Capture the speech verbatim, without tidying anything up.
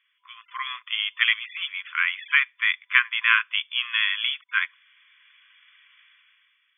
Confronti televisivi fra i sette candidati in lista.